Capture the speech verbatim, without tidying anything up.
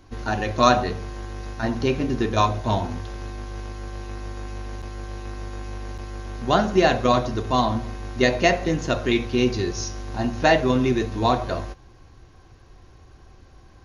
are recorded and taken to the dog pound. Once they are brought to the pound, they are kept in separate cages and fed only with water.